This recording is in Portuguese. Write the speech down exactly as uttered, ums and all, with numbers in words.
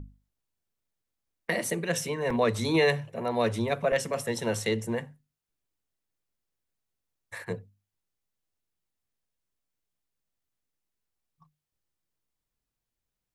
É sempre assim, né? Modinha, né? Tá na modinha, aparece bastante nas redes, né?